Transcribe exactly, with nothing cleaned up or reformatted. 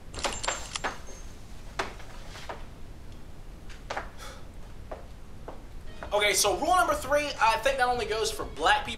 Okay, so rule number three, I think that only goes for black people.